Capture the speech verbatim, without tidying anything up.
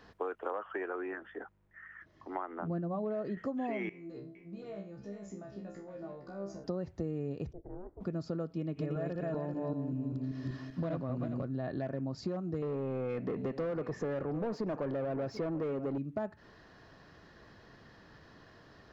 por el trabajo y de la audiencia. ¿Cómo andan? Bueno, Mauro, ¿y cómo? Sí. Bien, y ustedes imagino que, bueno, abocados a todo este, este trabajo que no solo tiene que ver con, con, bueno, con, con, con la, la remoción de, de, de todo lo que se derrumbó, sino con la evaluación de, del impacto.